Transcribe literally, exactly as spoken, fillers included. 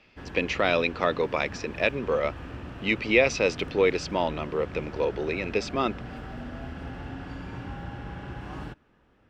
It's been trialing cargo bikes in Edinburgh. U P S has deployed a small number of them globally, and this month,